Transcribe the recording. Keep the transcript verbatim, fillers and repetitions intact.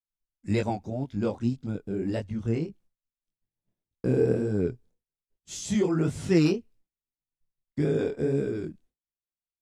les rencontres, leur rythme, euh, la durée, euh, sur le fait que euh,